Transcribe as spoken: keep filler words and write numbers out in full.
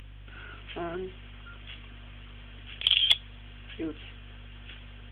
and shoot.